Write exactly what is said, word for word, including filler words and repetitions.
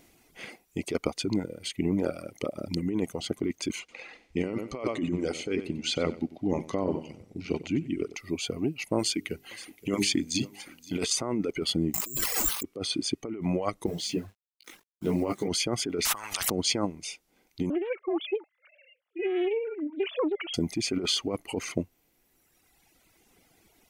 et qui appartiennent à ce que Jung a, a nommé l'inconscient collectif. Et un pas que Jung a fait et qui nous sert beaucoup encore aujourd'hui, il va toujours servir, je pense, c'est que Jung s'est dit, le centre de la personnalité, c'est pas, c'est pas le moi conscient. Le moi conscient, c'est le centre de la conscience. La personnalité, c'est le soi profond.